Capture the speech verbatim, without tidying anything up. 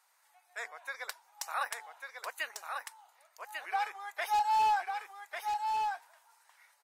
ഏയ് ഒറ്റെടുക്കല്ലേ സാറേ, ഒറ്റെടുക്കല്ലേ ഒറ്റെടുക്കല്ലേ സാറേ, ഒറ്റ